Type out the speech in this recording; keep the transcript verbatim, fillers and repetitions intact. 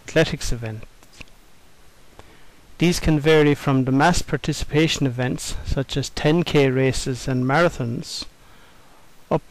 athletics events. These can vary from the mass participation events such as ten K races and marathons